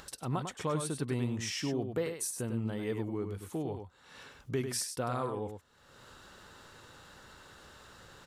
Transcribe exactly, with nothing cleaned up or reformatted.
are much closer to being sure bets than they ever were before. Big Star or